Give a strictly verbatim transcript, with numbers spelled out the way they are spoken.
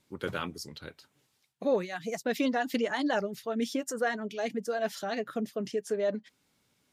guter Darmgesundheit. Oh ja, erstmal vielen Dank für die Einladung. Ich freue mich, hier zu sein und gleich mit so einer Frage konfrontiert zu werden.